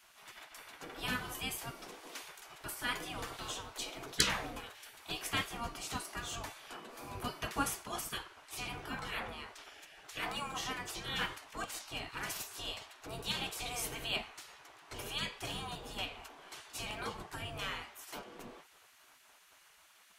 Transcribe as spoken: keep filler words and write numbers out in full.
Я вот здесь вот посадила тоже вот черенки у меня. И, кстати, вот еще скажу, вот такой способ черенкования, они уже начинают почки расти недели через две, две-три недели. Черенок укореняется.